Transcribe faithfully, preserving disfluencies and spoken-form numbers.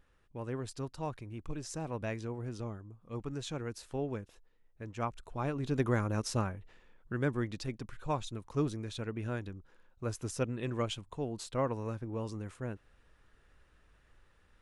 While they were still talking, he put his saddlebags over his arm, opened the shutter its full width, and dropped quietly to the ground outside, remembering to take the precaution of closing the shutter behind him, lest the sudden inrush of cold startle the Laughing Wells and their friend.